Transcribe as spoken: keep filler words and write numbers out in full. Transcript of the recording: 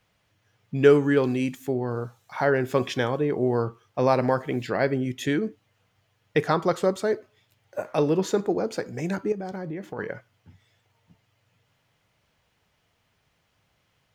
no real need for higher end functionality or a lot of marketing driving you to a complex website, a little simple website may not be a bad idea for you.